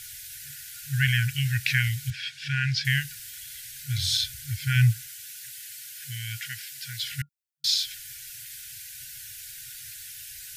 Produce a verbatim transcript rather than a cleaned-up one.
really an overkill of fans here. There's a fan for the twelve times three.